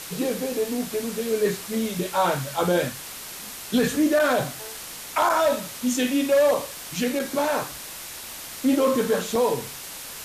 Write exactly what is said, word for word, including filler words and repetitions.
Dieu veut de nous que nous ayons l'esprit d'Anne. Amen. L'esprit d'Anne. Anne qui se dit non, je n'ai pas une autre personne.